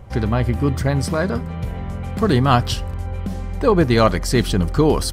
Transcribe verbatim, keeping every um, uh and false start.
Did it make a good translator? Pretty much. There'll be the odd exception, of course,